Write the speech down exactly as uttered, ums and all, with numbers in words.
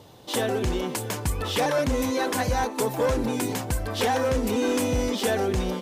Sharoni, Sharoni, yaka yako phoni. Sharoni, Sharoni.